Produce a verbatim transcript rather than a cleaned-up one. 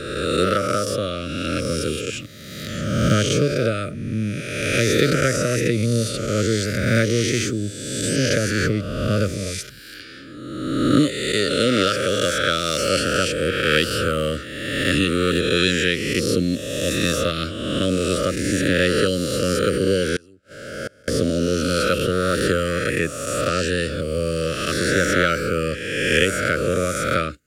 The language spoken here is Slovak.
dobrá práca a nakoniec je úspešná. A čo teda aj z tejto praxe, ale z tej minulosti považuješ za najdôležitejšiu súčasť výchovy mladého futbalistu? Je veľmi ľahká otázka a strašne ťažká odpoveď. Hneď v úvode poviem, že keď som vlastne sa mal možnosť stať technickým riaditeľom Slovenského futbalového zväzu, tak som mal možnosť absolvovať také stáže v asociáciách Grécka, Chorvátska,